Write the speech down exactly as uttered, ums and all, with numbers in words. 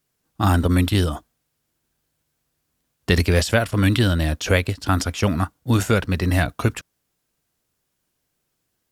og andre myndigheder. Da det kan være svært for myndighederne at tracke transaktioner udført med den her krypto